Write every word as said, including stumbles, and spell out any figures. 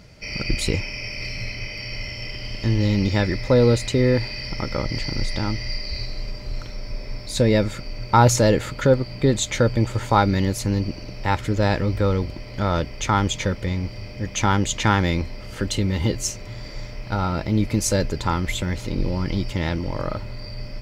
Oopsie. And then you have your playlist here. I'll go ahead and turn this down. So you have, I set it for crickets chirping for five minutes, and then after that it'll go to uh, chimes chirping, or chimes chiming for two minutes. Uh, and you can set the times to anything you want, and you can add more uh,